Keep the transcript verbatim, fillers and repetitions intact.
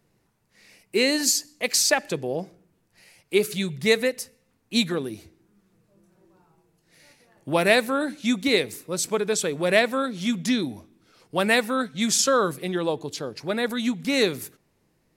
is acceptable if you give it eagerly. Whatever you give, let's put it this way, whatever you do, whenever you serve in your local church, whenever you give,